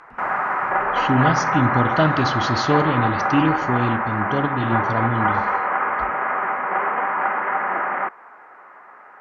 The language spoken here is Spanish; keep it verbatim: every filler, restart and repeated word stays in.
Su más importante sucesor en el estilo fue el pintor del inframundo.